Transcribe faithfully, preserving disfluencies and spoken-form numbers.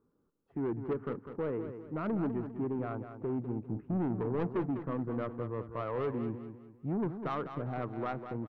to a different place, not even just getting on stage and competing, but once it becomes enough of a priority, you will start to have less